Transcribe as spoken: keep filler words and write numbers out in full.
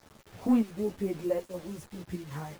who is being paid less or who is being paid high.